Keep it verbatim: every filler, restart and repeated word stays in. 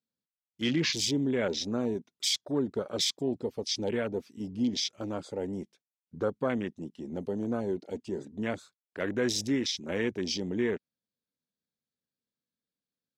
И лишь земля знает, сколько осколков от снарядов и гильз она хранит. Да памятники напоминают о тех днях, когда здесь, на этой земле,